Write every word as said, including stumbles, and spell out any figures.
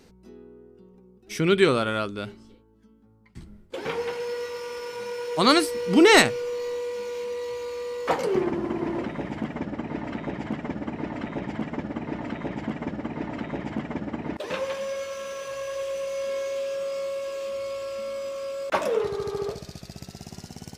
Şunu diyorlar herhalde. Ananız bu ne?